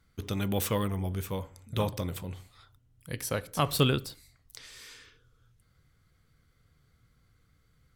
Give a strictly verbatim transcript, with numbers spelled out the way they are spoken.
Utan det är bara frågan om var vi får datan ifrån. Exakt. Absolut.